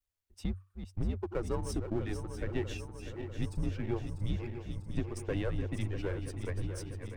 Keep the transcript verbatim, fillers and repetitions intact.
Мне показался более подходящим, ведь мы живем в мире, где постоянно перемежаются границы.